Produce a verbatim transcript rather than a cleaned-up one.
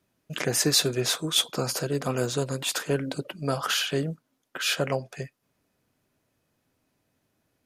Classés, ce vaisseaux sont installés dans la zone industrielle d'Ottmarsheim-Chalampé.